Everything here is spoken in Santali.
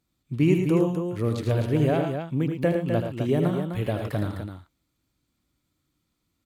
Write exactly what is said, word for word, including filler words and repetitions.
ᱵᱤᱨ ᱫᱚ ᱨᱳᱡᱽᱜᱟᱨ ᱨᱮᱭᱟᱜ ᱢᱤᱫᱴᱟᱝ ᱞᱟᱹᱠᱛᱤᱭᱟᱱᱟᱜ ᱯᱷᱮᱰᱟᱛ ᱠᱟᱱᱟ ᱾